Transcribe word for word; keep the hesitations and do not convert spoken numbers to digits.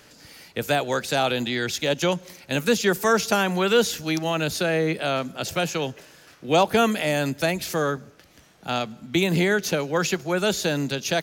if that works out into your schedule. And if this is your first time with us, we want to say um, a special welcome and thanks for uh, being here to worship with us and to check